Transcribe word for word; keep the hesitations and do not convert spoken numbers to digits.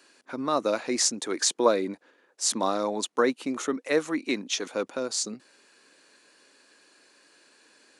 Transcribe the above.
her mother hastened to explain, smiles breaking from every inch of her person.